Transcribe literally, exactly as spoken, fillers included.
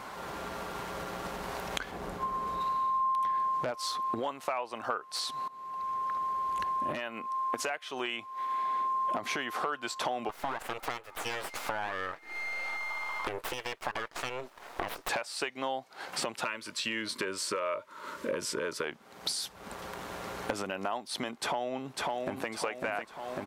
That's one thousand hertz. And it's actually, I'm sure you've heard this tone before. Sometimes it's used for in T V production as a test signal. Sometimes it's used as uh, as as a as an announcement tone, tone, and things tone, like that. Tone.